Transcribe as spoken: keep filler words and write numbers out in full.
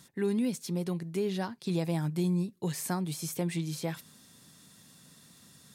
L'ONU estimait donc déjà qu'il y avait un déni au sein du système judiciaire.